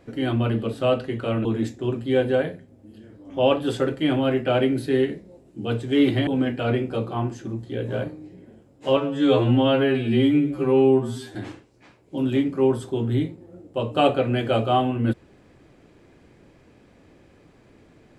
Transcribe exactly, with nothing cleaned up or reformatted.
कि हमारी बरसात के कारण वो रिस्टोर किया जाए और जो सड़कें हमारी टारिंग से बच गई हैं उनमें टारिंग का काम शुरू किया जाए और जो हमारे लिंक रोड्स हैं उन लिंक रोड्स को भी पक्का करने का काम उनमें